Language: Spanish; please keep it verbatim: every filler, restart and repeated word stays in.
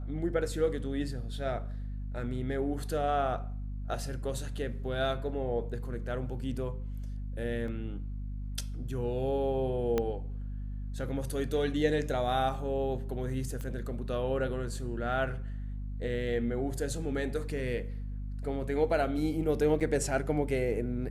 muy parecido a lo que tú dices, o sea, a mí me gusta hacer cosas que pueda como desconectar un poquito. Eh, yo, o sea, como estoy todo el día en el trabajo, como dijiste, frente al computadora, con el celular, eh, me gustan esos momentos que como tengo para mí y no tengo que pensar como que en,